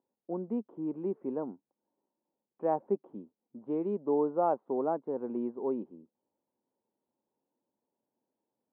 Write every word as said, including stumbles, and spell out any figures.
उं'दी खीरली film traffic ही जेह्ड़ी दो ज्हार सोलां च रिलीज होई ही।